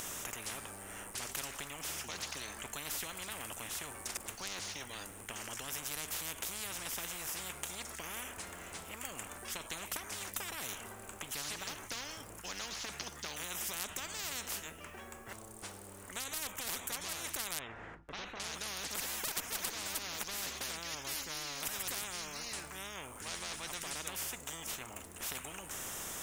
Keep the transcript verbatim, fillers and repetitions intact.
tá ligado? Bateram opinião sua. Pode crer. Tu conheceu a mina lá, não conheceu? Eu conheci, mano. Então, mandou umas indiretinhas aqui, as mensagenzinhas aqui, pá. Irmão, só tem um caminho, caralho. Pedir ser putão ou não ser putão. Exatamente. Não, não, porra, calma aí, caralho. Eu tô falando, não. Calma, calma, calma. Não, vai, vai, vai. A parada é o seguinte, irmão. Chegou num